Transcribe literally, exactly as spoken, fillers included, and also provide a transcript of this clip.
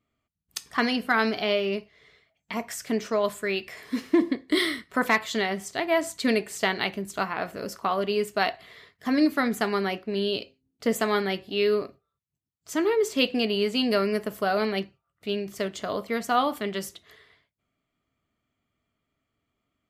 coming from a ex-control freak, perfectionist, I guess to an extent I can still have those qualities, but coming from someone like me to someone like you, sometimes taking it easy and going with the flow and like being so chill with yourself and just